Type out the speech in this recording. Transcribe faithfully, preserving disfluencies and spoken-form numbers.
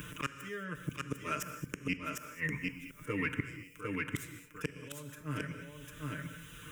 I fear the last time, though it, though it take a long time, long time.